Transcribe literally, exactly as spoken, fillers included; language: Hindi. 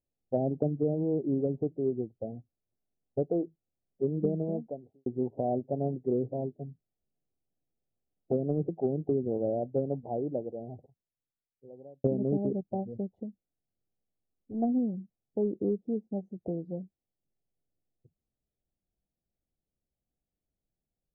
फाल्कन जो है वो ईगल से तेज उड़ता है। तो इन दोनों में कंफ्यूज हूँ, फाल्कन और ग्रे फाल्कन, दोनों में से कौन तेज होगा यार? दोनों भाई लग रहे हैं, लग रहा है दोनों ही बताओ, सोचो। नहीं, कोई एक ही इसमें से तेज है।